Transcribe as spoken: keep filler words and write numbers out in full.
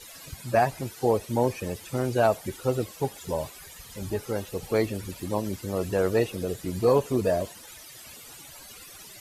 back and forth motion. It turns out, because of Hooke's law and differential equations, which you don't need to know the derivation, but if you go through that,